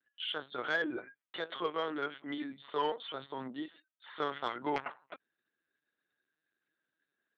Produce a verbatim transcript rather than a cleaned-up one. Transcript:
Chasserelle, quatre-vingt-neuf mille cent soixante-dix Saint-Fargeau.